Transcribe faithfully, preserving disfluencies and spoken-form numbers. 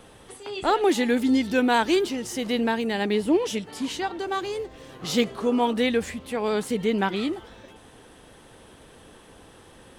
Ah, moi j'ai le vinyle de Marine, j'ai le C D de Marine à la maison, j'ai le t-shirt de Marine, j'ai commandé le futur C D de Marine.